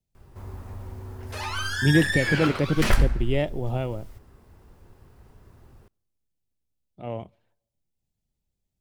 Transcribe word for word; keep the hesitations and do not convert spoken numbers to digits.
مين الكاتبة اللي كتبت كبرياء وهوى؟ اه.